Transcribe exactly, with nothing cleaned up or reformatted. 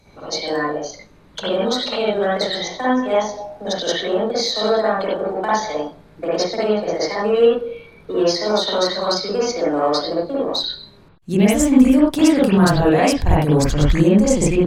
profesionales. Queremos que durante sus estancias nuestros clientes solo tengan que preocuparse de qué experiencias desean vivir y eso no solo se consigue siendo selectivos. Y en este sentido, ¿qué es lo que más valoráis para que vuestros clientes se sientan